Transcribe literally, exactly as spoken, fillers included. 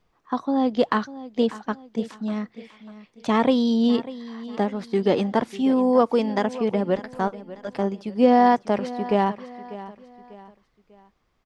Aku lagi aktif-aktifnya cari, terus juga interview. Aku interview udah berkali-kali juga, terus juga